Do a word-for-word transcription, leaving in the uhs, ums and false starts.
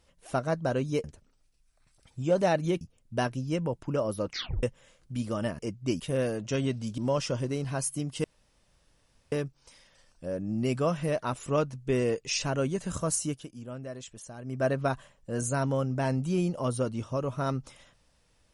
فقط برای یا در یک بقیه با پول آزاد بیگانه ادعی که جای دیگه ما شاهد این هستیم که نگاه افراد به شرایط خاصیه که ایران درش به سر میبره و زمانبندی این آزادی ها رو هم